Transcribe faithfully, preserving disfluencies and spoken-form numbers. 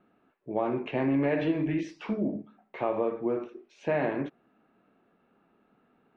One can imagine these too, covered with sand.